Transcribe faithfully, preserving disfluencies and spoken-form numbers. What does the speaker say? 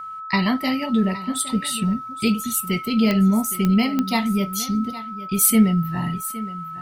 À l'intérieur de la construction existaient également ces mêmes cariatides et ces mêmes vases.